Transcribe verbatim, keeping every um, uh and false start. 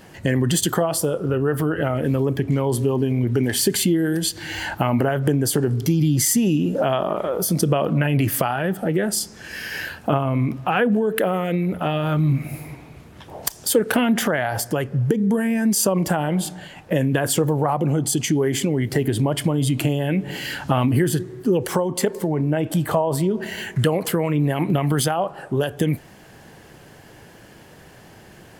And we're just across the, the river uh, in the Olympic Mills building. We've been there six years, um, but I've been the sort of D D C uh, since about ninety-five, I guess. Um, I work on um, sort of contrast, like big brands sometimes, and that's sort of a Robin Hood situation where you take as much money as you can. Um, here's a little pro tip for when Nike calls you. Don't throw any num- numbers out. Let them